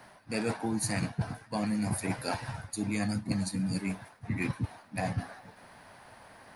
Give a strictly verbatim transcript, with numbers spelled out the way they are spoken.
Bebe Cool sang "Born in Africa", Juliana Kanyomozi did "Diamond".